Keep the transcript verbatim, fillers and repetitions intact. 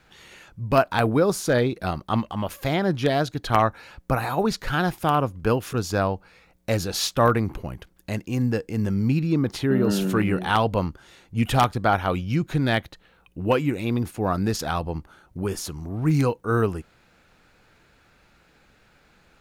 But I will say um, I'm, I'm a fan of jazz guitar, but I always kind of thought of Bill Frisell as a starting point. And in the in the media materials mm. for your album, you talked about how you connect what you're aiming for on this album with some real early